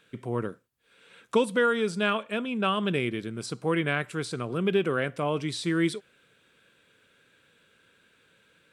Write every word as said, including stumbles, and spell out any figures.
Porter. Goldsberry is now Emmy nominated in the supporting actress in a limited or anthology series